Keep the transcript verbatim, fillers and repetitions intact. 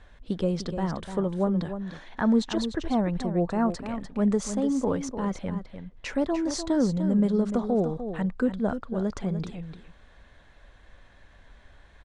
He gazed about, full of wonder, and was just preparing to walk out again, when the same voice bade him, "Tread on the stone in the middle of the hall, and good luck will attend you."